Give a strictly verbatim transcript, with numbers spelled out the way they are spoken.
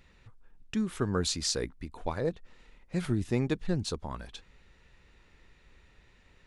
Do for mercy's sake be quiet. Everything depends upon it.